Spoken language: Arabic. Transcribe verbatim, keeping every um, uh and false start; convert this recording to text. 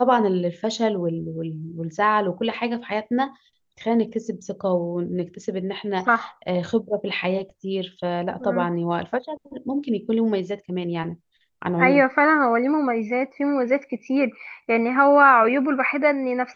طبعا الفشل وال... وال... والزعل وكل حاجة في حياتنا بتخلينا نكتسب ثقة ونكتسب ان احنا صح. آه، خبرة في الحياة كتير. فلا مم. طبعا هو الفشل ممكن يكون له مميزات كمان يعني عن ايوه عيوب. فعلا، هو ليه مميزات، فيه مميزات كتير. يعني هو عيوبه الوحيدة ان